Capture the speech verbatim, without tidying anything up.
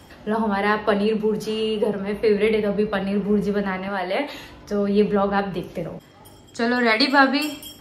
मतलब हमारा पनीर भुर्जी घर में फेवरेट है, तो अभी पनीर भुर्जी बनाने वाले हैं, तो ये ब्लॉग आप देखते रहो। चलो रेडी भाभी?